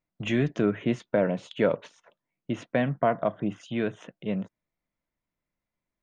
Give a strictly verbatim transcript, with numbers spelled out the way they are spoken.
Due to his parents' jobs, he spent part of his youth in